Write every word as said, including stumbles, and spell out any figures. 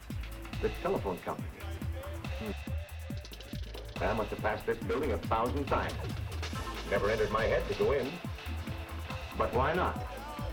The telephone company. Hmm. I must have passed this building a thousand times. Never entered my head to go in. But why not?